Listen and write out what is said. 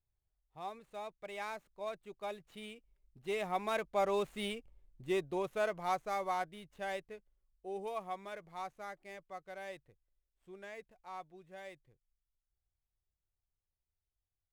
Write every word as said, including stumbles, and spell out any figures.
हमसभ प्रयास कऽ चुकल छी जे हमर पड़ोसी, जे दोसर भाषावादी छथि ओहो हमर भाषाकेँ पकड़थि, सुनथि आ बुझथि।